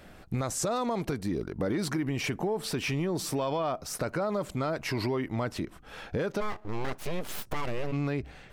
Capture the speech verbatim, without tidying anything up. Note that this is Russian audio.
На самом-то деле Борис Гребенщиков сочинил слова Стаканов на чужой мотив. Это мотив старинный,